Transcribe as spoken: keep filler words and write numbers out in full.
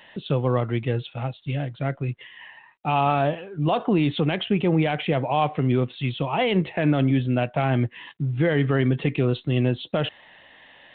Silva Rodriguez fast. Yeah, exactly. Uh, luckily, so next weekend we actually have off from U F C, so I intend on using that time very, very meticulously, and especially